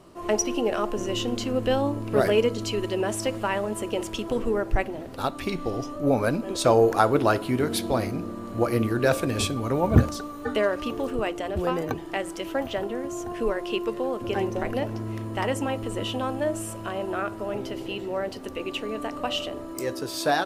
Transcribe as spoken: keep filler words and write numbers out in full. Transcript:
I'm speaking in opposition to a bill related right. to the domestic violence against people who are pregnant. Not people, woman. So I would like you to explain what, in your definition, what a woman is. There are people who identify women. as different genders who are capable of getting pregnant. That is my position on this. I am not going to feed more into the bigotry of that question. It's a sad